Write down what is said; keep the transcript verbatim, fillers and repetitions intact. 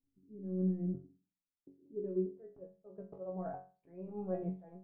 you know, when I'm, you know, we start to focus a little more upstream when you're starting